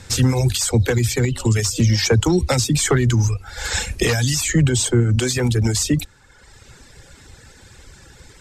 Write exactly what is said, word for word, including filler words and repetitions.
bâtiments qui sont périphériques aux vestiges du château, ainsi que sur les douves. Et à l'issue de ce deuxième diagnostic,